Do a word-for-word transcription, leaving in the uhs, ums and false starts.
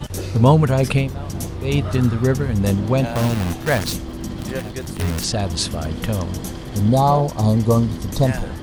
The moment I came out, bathed in the river, and then went home and dressed in a satisfied tone. And now I'm going to the temple.